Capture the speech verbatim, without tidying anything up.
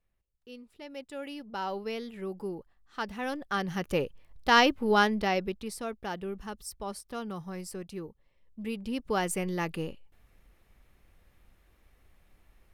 Inflammatory bowel ৰোগো সাধাৰণ আনহাতে type one ডায়েবেটিছৰ প্ৰাদুৰ্ভাৱ স্পষ্ট নহয় যদিও বৃদ্ধি পোৱা যেন লাগে।